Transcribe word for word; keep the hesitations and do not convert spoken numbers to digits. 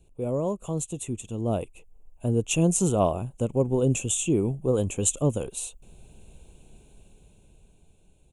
We are all constituted alike, and the chances are that what will interest you will interest others.